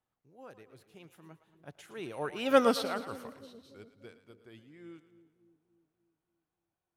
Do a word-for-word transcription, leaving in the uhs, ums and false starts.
wood. It was came from a, a tree, or even the sacrifices that, that, that they used